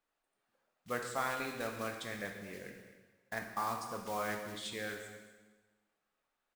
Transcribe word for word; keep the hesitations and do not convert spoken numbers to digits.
But finally the merchant appeared, and asked the boy to share